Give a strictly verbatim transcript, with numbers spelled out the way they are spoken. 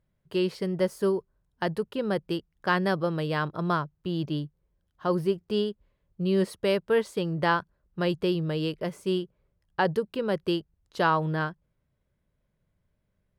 ꯀꯦꯁꯟꯗꯁꯨ ꯑꯗꯨꯛꯀꯤ ꯃꯇꯤꯛ ꯀꯥꯟꯅꯕ ꯃꯌꯥꯝ ꯑꯃ ꯄꯤꯔꯤ, ꯍꯧꯖꯤꯛꯇꯤ ꯅ꯭ꯌꯨꯁꯄꯦꯄꯔꯁꯤꯡꯗ ꯃꯩꯇꯩ ꯃꯌꯦꯛ ꯑꯁꯤ ꯑꯗꯨꯛꯀꯤ ꯃꯇꯤꯛ ꯆꯥꯎꯅ